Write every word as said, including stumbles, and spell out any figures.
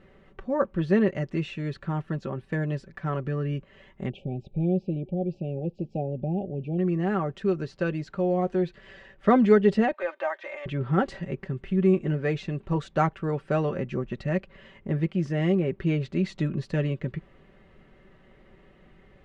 report presented at this year's Conference on Fairness, Accountability, and Transparency. You're probably saying, what's this all about? Well, joining me now are two of the study's co-authors. From Georgia Tech, we have Doctor Andrew Hunt, a Computing Innovation Postdoctoral Fellow at Georgia Tech, and Vicki Zhang, a P H D student studying computing.